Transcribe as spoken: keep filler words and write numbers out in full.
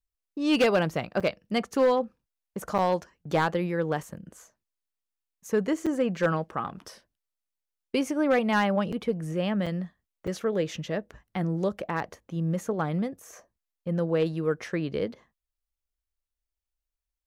You get what I'm saying. Okay, next tool is called Gather Your Lessons. So this is a journal prompt. Basically, right now, I want you to examine this relationship and look at the misalignments in the way you were treated